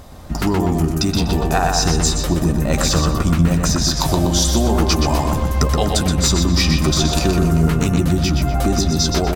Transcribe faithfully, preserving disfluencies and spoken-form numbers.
Grow your digital assets with an X R P Nexus cold storage wallet, the ultimate solution for securing your individual business or